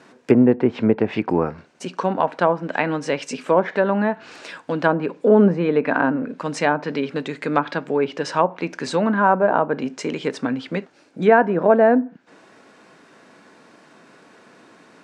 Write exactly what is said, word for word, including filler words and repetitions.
Verbinde dich mit der Figur. Ich komme auf tausendeinundsechzig Vorstellungen und dann die unzählige an Konzerte, die ich natürlich gemacht habe, wo ich das Hauptlied gesungen habe, aber die zähle ich jetzt mal nicht mit. Ja, die Rolle